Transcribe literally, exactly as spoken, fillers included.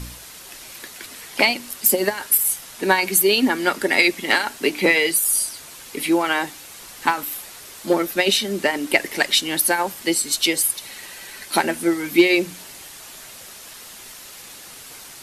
Okay, so that's the magazine. I'm not going to open it up because if you want to have more information, then get the collection yourself. This is just kind of a review.